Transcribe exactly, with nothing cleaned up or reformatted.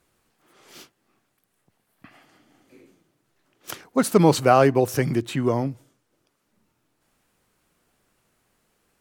What's the most valuable thing that you own?